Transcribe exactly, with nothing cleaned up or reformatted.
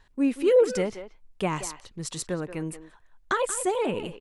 Refused it? Gasped Mister Spillikins. I say!